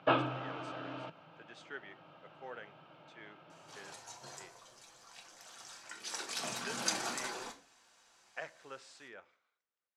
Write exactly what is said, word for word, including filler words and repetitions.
to distribute according to his needs. This is the ecclesia.